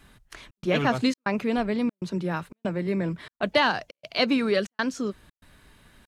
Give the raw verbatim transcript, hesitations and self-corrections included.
De har ikke haft bare... lige så mange kvinder at vælge imellem, som de har haft mænd at vælge imellem. Og der er vi jo i Alternativet